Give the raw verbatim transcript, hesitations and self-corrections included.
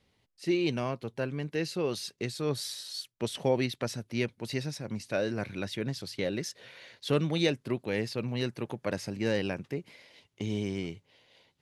Sí, no, totalmente esos, esos, pues, hobbies, pasatiempos y esas amistades, las relaciones sociales, son muy al truco, ¿eh? Son muy al truco para salir adelante. Eh,